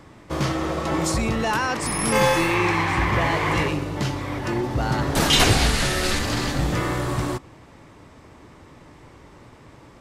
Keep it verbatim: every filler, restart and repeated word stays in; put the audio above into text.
We see lots of good days and bad days go by.